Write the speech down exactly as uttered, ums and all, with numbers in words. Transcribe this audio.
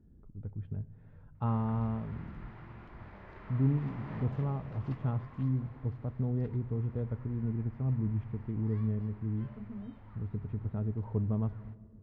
tak už ne. A dům docela asi částí podstatnou je i to, že to je takový někdy docela bludiště ty úrovně jednotlivý. Mm-hmm. Prostě protože prochází jako chodbama